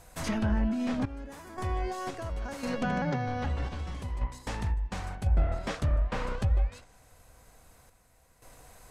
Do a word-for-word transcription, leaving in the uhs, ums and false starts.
जवानी मोरायाको भइबा